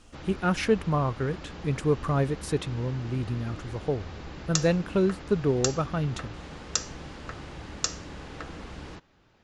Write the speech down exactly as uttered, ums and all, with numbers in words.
He ushered Margaret into a private sitting room leading out of the hall, and then closed the door behind him.